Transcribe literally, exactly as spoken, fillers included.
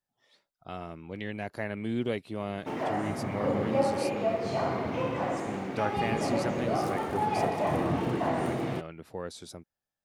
Um, when you're in that kind of mood, like you want to read some more runes, just some dark fantasy, something, it's like perfect stuff to put on, like, you know, in the forest or something.